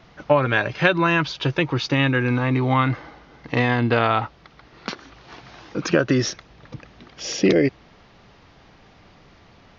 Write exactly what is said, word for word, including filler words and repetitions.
automatic headlamps, which I think were standard in ninety-one, and uh, it's got these series